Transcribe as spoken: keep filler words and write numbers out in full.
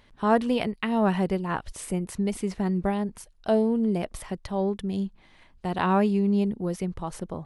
Hardly an hour had elapsed since Missus Van Brandt's own lips had told me that our union was impossible.